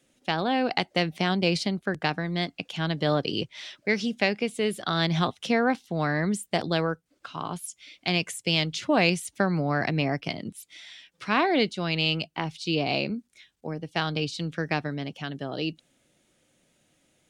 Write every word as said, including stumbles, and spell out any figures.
fellow at the Foundation for Government Accountability, where he focuses on healthcare reforms that lower costs and expand choice for more Americans. Prior to joining F G A, or the Foundation for Government Accountability,